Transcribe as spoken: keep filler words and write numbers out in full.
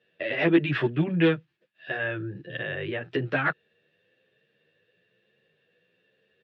hebben die voldoende um, uh, ja, tentakels